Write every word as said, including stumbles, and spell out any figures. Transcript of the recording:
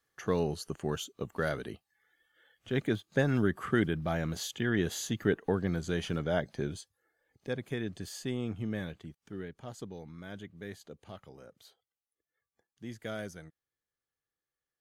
controls the force of gravity. Jake has been recruited by a mysterious secret organization of actives dedicated to seeing humanity through a possible magic-based apocalypse. These guys and